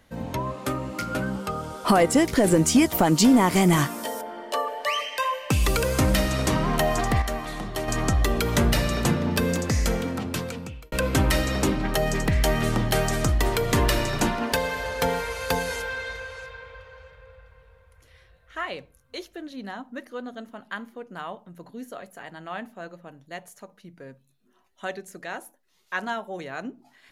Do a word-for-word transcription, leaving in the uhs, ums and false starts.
Heute präsentiert von Gina Renner. Hi, ich bin Gina, Mitgründerin von Unfold Now und begrüße euch zu einer neuen Folge von Let's Talk People. Heute zu Gast Anna Rojan.